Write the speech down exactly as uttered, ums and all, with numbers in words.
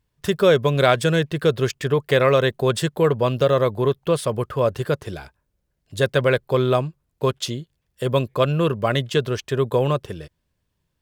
ଥିକ ଏବଂ ରାଜନୈତିକ ଦୃଷ୍ଟିରୁ କେରଳରେ କୋଝିକୋଡ୍ ବନ୍ଦରର ଗୁରୁତ୍ୱ ସବୁଠୁ ଅଧିକ ଥିଲା, ଯେତେବେଳେ କୋଲ୍ଲମ, କୋଚି ଏବଂ କନ୍ନୁର ବାଣିଜ୍ୟ ଦୃଷ୍ଟିରୁ ଗୌଣ ଥିଲେ ।